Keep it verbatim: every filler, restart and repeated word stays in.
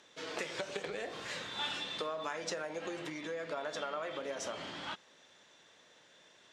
गाने में। तो अब भाई चलाएंगे कोई वीडियो या गाना चलाना भाई बढ़िया सा।